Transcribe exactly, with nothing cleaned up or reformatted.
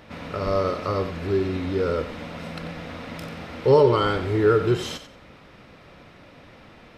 uh, of the uh, oil line here. This